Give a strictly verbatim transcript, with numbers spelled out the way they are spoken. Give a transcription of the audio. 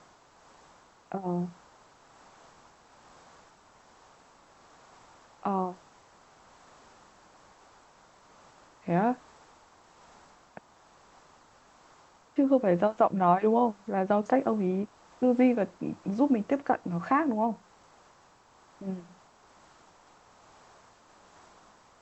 Ờ. Ờ. Thế á? Chứ không phải do giọng nói, đúng không? Là do cách ông ấy tư duy và, giúp mình tiếp cận nó khác, đúng không? Ừm.